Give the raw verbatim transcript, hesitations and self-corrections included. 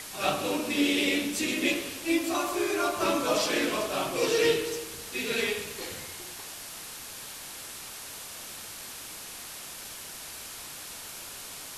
Att ordning tidigt inför fyråttan var sjöåttan och skit, digeritt.